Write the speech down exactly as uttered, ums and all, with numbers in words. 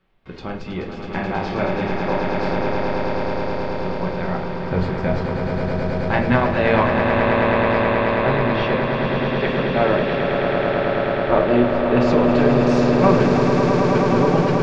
for twenty years, and that's where things got to the point they're at, so successful. And now they are running the ship in a different direction, but they've, they're sort of doing this slowly.